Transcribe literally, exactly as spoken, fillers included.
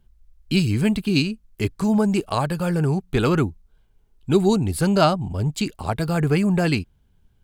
ఈ ఈవెంట్కి ఎక్కువ మంది ఆటగాళ్లను పిలవరు. నువ్వు నిజంగా మంచి ఆటగాడివై ఉండాలి!